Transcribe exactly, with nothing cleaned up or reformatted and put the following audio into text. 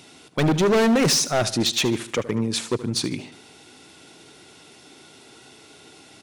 "When did you learn this?" asked his chief, dropping his flippancy.